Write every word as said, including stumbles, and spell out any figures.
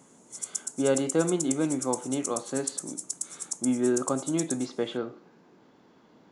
We are determined even with our finite resources we will continue to be special.